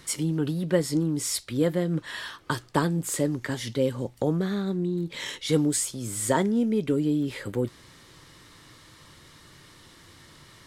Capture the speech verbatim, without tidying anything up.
Svým líbezným zpěvem a tancem každého omámí, že musí za nimi do jejich vody.